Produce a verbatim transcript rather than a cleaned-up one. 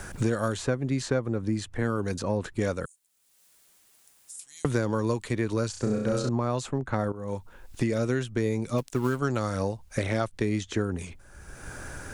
There are seventy-seven of these pyramids altogether. Three of them are located less than a dozen miles from Cairo, the others being up the River Nile, a half day's journey.